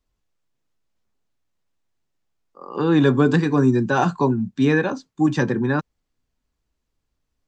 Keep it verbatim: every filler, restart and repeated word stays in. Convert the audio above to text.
Uy, lo peor es que cuando intentabas con piedras, pucha, terminabas.